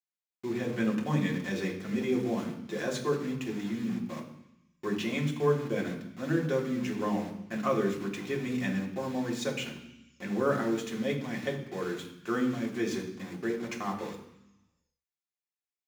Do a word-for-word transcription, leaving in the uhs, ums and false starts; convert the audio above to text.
who had been appointed as a committee of one to escort me to the Union Club, where James Gordon Bennett, Leonard W. Jerome, and others were to give me an informal reception, and where I was to make my headquarters during my visit in the great metropolis.